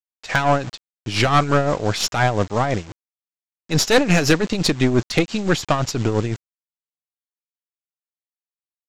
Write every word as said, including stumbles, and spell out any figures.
talent, genre, or style of writing. Instead, it has everything to do with taking responsibility